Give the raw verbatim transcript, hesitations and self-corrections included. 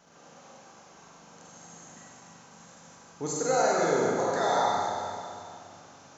устраиваю, пока.